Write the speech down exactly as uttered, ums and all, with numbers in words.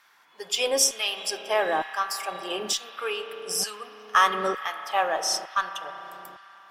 The genus name "Zoothera" comes from the ancient Greek "zoon", animal, and "theras", hunter.